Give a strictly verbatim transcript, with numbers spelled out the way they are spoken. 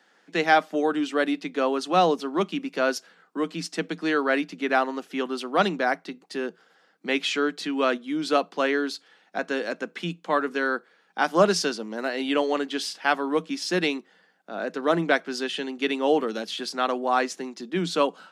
They have Ford, who's ready to go as well as a rookie, because rookies typically are ready to get out on the field as a running back to to make sure to uh, use up players at the at the peak part of their athleticism. And uh, you don't want to just have a rookie sitting uh, at the running back position and getting older. That's just not a wise thing to do. So